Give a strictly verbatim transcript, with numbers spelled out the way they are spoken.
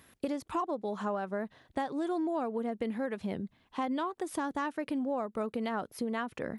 It is probable, however, that little more would have been heard of him had not the South African War broken out soon after.